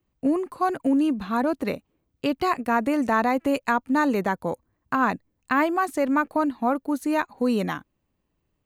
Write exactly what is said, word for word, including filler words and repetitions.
ᱩᱱ ᱠᱷᱚᱱ ᱩᱱᱤ ᱵᱷᱟᱨᱚᱛ ᱨᱮ ᱮᱴᱟᱜ ᱜᱟᱫᱮᱞ ᱫᱟᱨᱟᱭ ᱛᱮ ᱟᱯᱱᱟᱨ ᱞᱮᱫᱟ ᱠᱚ ᱟᱨ ᱟᱭᱢᱟ ᱥᱮᱨᱢᱟ ᱠᱷᱚᱱ ᱦᱚᱲ ᱠᱩᱥᱤᱭᱟᱜ ᱦᱩᱭ ᱮᱱᱟ ᱾